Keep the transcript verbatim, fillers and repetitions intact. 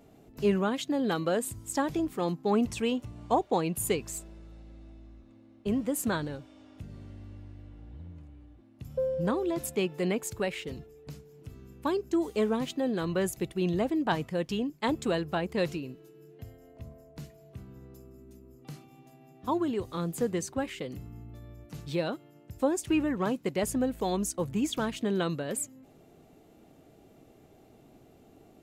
irrational numbers starting from zero point three or zero point six. In this manner. Now let's take the next question. Find two irrational numbers between eleven by thirteen and twelve by thirteen. How will you answer this question? Here, first we will write the decimal forms of these rational numbers